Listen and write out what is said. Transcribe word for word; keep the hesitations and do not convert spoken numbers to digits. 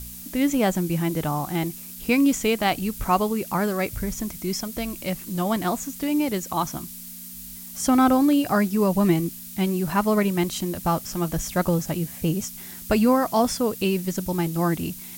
enthusiasm behind it all. And hearing you say that you probably are the right person to do something if no one else is doing it is awesome. So not only are you a woman, and you have already mentioned about some of the struggles that you've faced, but you're also a visible minority.